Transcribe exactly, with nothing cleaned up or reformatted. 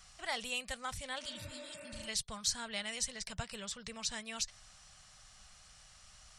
celebra el Día Internacional del Juego Responsable. A nadie se le escapa que en los últimos años